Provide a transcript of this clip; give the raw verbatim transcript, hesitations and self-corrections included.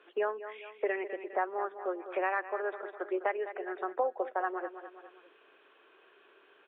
pero necesitamos pois, chegar a acordos cos propietarios que non son poucos, falamos de